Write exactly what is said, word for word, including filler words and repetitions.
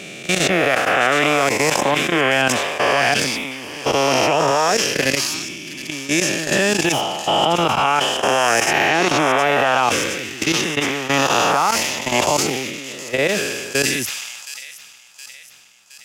He's uh, already, I guess, onto around one hundred John wide for the next few years. In terms of on the park wise, how did you weigh that up? The position that you're in at the start and your opportunity there versus